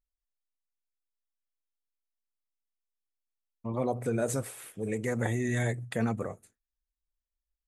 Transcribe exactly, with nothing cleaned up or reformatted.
غلط للأسف، الإجابة هي كنبرة.